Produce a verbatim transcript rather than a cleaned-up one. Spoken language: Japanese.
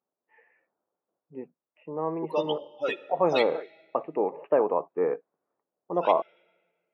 で、ちなみに僕あの、その、はい、あ、はいはい。はい。あ、ちょっと聞きたいことあって、まあなんか、